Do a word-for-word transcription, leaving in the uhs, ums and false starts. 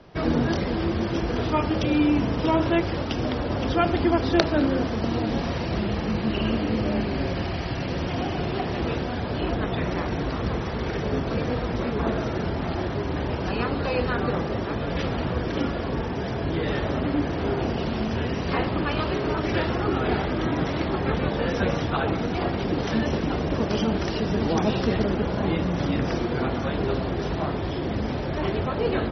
Szłapki, szłapek, szłapek chyba trzy oceny. A ja ustaję na drodze, tak? Ale to mają być koleżanki się zrywały.